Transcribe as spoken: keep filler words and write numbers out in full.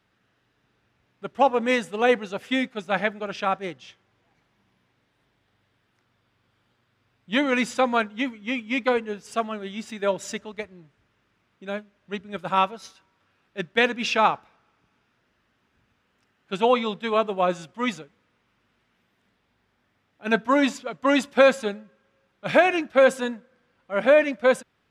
The problem is the laborers are few because they haven't got a sharp edge. You release someone, you, you, you go into someone where you see the old sickle getting, you know, reaping of the harvest. It better be sharp. Because all you'll do otherwise is bruise it. And a bruised, a bruised person, a hurting person, or a hurting person,